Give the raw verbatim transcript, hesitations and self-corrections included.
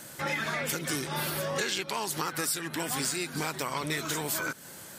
فهمتي؟ اجي بونس معناتها سير البلان فيزيك معناتها اون اي ترو